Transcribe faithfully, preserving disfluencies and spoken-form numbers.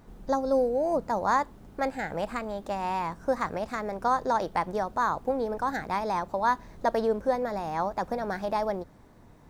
เรารู้แต่ว่ามันหาไม่ทันไงแกคือหาไม่ทันมันก็รออีกแป๊บเดียวเปล่าพรุ่งนี้มันก็หาได้แล้วเพราะว่าเราไปยืมเพื่อนมาแล้วแต่เพื่อนเอามาให้ได้วันนี้